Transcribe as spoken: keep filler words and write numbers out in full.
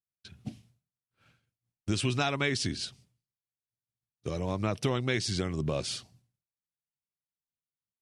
This was not a Macy's. So I don't, I'm not throwing Macy's under the bus.